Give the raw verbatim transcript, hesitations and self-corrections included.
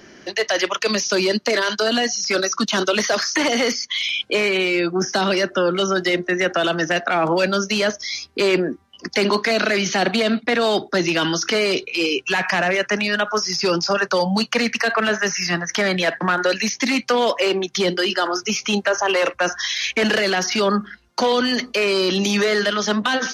el detalle porque me estoy enterando de la decisión escuchándoles a ustedes, eh, Gustavo, y a todos los oyentes y a toda la mesa de trabajo. Buenos días. Eh, tengo que revisar bien, pero pues digamos que eh, la C A R había tenido una posición sobre todo muy crítica con las decisiones que venía tomando el distrito, emitiendo digamos distintas alertas en relación con eh, el nivel de los embalses.